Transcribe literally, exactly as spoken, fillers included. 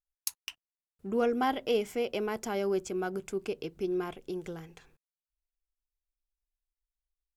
Duol mar Efe ema tayo weche mag tuke e piny mar England.